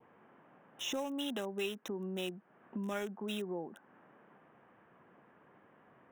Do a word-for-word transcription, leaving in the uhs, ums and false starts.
Show me the way to Mergui Road.